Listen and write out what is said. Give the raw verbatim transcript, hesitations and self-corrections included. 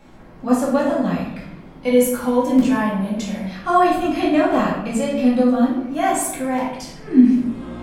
What's the weather like? It is cold and dry in winter. Oh, I think I know that. Is it Kendall Mun? Yes, correct. Hmm.